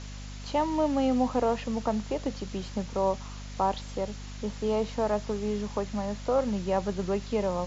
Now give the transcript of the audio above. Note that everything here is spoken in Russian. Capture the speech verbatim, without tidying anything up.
чем мы моему хорошему конфету типичный про парсер если я еще раз увижу хоть мою сторону я бы заблокировал